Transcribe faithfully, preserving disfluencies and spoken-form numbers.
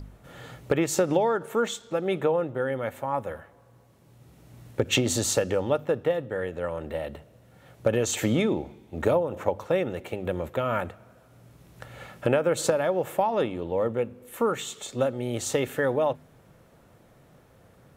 But he said, Lord, first let me go and bury my father. But Jesus said to him, let the dead bury their own dead. But as for you, go and proclaim the kingdom of God. Another said, I will follow you, Lord, but first let me say farewell.